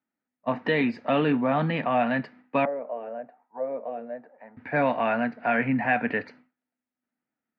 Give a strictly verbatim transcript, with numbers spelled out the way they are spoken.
Of these, only Walney Island, Barrow Island, Roe Island and Pearl Island are inhabited.